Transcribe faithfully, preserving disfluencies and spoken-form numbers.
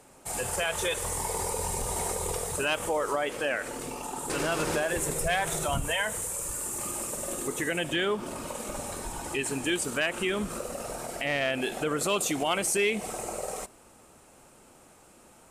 attach it to that port right there. So now that that is attached on there, what you're going to do is induce a vacuum, and the results you want to see